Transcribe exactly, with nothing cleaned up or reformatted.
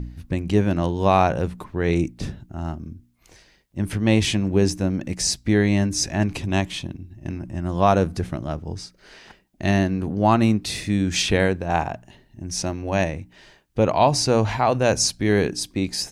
I've been given a lot of great um, information, wisdom, experience, and connection in, in a lot of different levels, and wanting to share that in some way, but also how that Spirit speaks